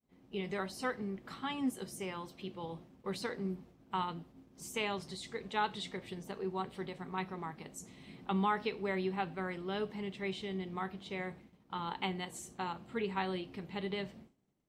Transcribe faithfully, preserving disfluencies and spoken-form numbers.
you know, there are certain kinds of salespeople or certain um, sales descri- job descriptions that we want for different micro markets. A market where you have very low penetration and market share, uh, and that's uh, pretty highly competitive.